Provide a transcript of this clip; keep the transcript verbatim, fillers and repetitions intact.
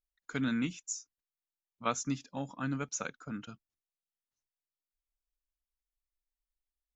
können nichts, was nicht auch eine Website könnte.